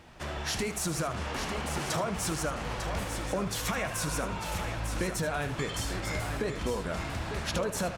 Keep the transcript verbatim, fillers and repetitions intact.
Steht zusammen, träumt zusammen und feiert zusammen. Bitte ein Bit. Bitburger. Stolzer